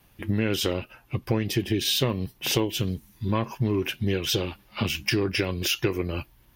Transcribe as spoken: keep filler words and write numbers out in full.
Mirza appointed his son Sultan Mahmud Mirza as Jurjan's governor.